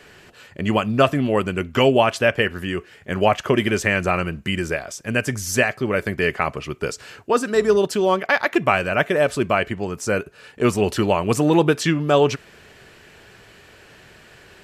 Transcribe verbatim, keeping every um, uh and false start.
And you want nothing more than to go watch that pay-per-view and watch Cody get his hands on him and beat his ass. And that's exactly what I think they accomplished with this. Was it maybe a little too long? I, I could buy that. I could absolutely buy people that said it was a little too long. Was it a little bit too melodramatic?